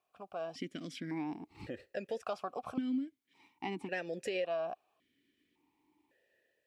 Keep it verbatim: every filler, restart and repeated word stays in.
knoppen zitten als er uh, een podcast wordt opgenomen. En het daarna monteren.